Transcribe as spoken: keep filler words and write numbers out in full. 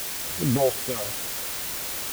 Both go.